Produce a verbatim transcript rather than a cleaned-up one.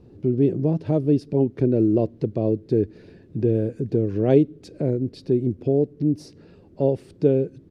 But we, what have we spoken a lot about the, the, the right and the importance of the